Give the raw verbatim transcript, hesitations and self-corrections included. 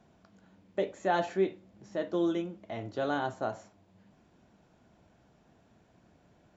Peck Seah Street Sentul Link and Jalan Asas